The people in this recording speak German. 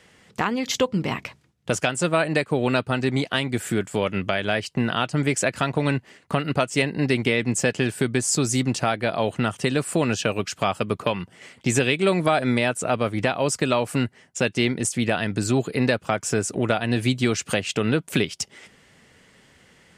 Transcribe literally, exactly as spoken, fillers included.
Daniel Stuckenberg. Das Ganze war in der Corona-Pandemie eingeführt worden. Bei leichten Atemwegserkrankungen konnten Patienten den gelben Zettel für bis zu sieben Tage auch nach telefonischer Rücksprache bekommen. Diese Regelung war im März aber wieder ausgelaufen. Seitdem ist wieder ein Besuch in der Praxis oder eine Videosprechstunde Pflicht.